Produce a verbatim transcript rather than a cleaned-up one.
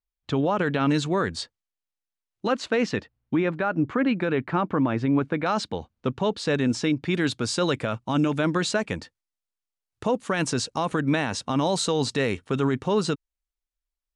to water down his words. Let's face it, we have gotten pretty good at compromising with the gospel, the Pope said in Saint Peter's Basilica on November second. Pope Francis offered Mass on All Souls' Day for the repose of